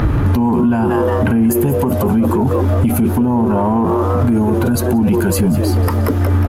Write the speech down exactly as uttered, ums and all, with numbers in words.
La Revista de Puerto Rico y fue colaborador de otras publicaciones.